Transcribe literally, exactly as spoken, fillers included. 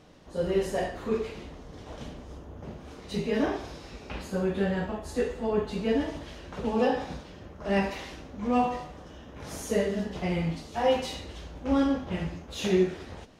So there's that quick together. So we've done our box step forward together, quarter, back, rock, seven and eight, one and two,